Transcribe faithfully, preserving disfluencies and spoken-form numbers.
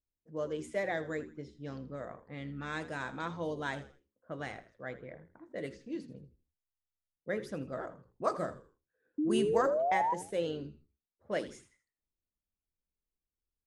well, they said I raped this young girl. And my God, my whole life collapsed right there. I said, excuse me, rape some girl? What girl? We worked at the same place.